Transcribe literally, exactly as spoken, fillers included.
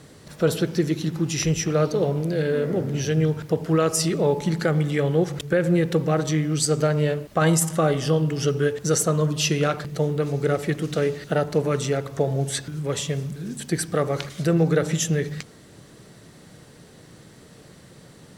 w perspektywie kilkudziesięciu lat o e, obniżeniu populacji o kilka milionów. Pewnie to bardziej już zadanie państwa i rządu, żeby zastanowić się, jak tą demografię tutaj ratować, jak pomóc właśnie w tych sprawach demograficznych.